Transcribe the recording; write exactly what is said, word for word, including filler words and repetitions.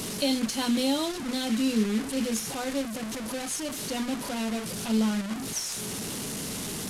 In Tamil Nadu, it is part of the Progressive Democratic Alliance.